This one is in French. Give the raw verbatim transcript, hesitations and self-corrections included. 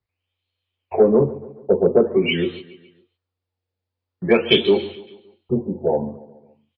Chronos, sur ses quatre yeux. Versetto, tout forme.